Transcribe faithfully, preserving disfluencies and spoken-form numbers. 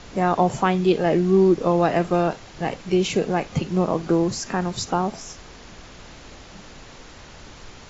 yeah, or find it like rude or whatever, like they should like take note of those kind of stuffs.